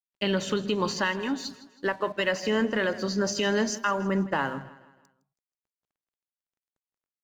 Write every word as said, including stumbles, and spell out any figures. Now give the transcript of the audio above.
En los últimos años, la cooperación entre las dos naciones ha aumentado.